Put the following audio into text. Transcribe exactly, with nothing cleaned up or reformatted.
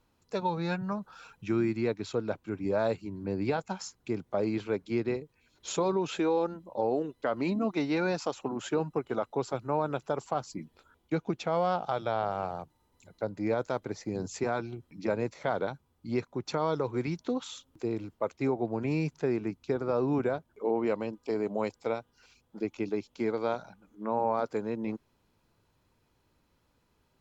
este gobierno, yo diría que son las prioridades inmediatas que el país requiere solución o un camino que lleve a esa solución, porque las cosas no van a estar fáciles. Yo escuchaba a la candidata presidencial Janet Jara y escuchaba los gritos del Partido Comunista y de la izquierda dura. Obviamente demuestra de que la izquierda no va a tener ningún